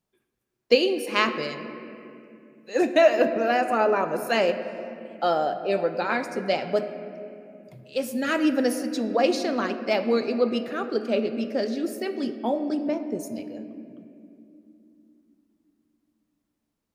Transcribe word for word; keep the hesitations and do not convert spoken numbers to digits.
Things happen. That's all Imma say, uh, in regards to that, but it's not even a situation like that where it would be complicated because you simply only met this nigga.